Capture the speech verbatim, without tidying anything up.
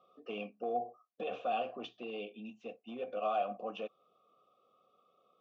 tempo per fare queste iniziative, però è un progetto